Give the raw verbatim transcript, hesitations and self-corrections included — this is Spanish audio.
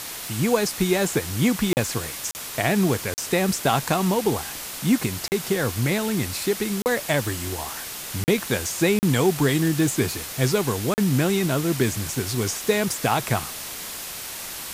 U S P S and U P S rates. And with the Stamps dot com mobile app, you can take care of mailing and shipping wherever you are. Make the same no-brainer decision as over one million other businesses with Stamps dot com.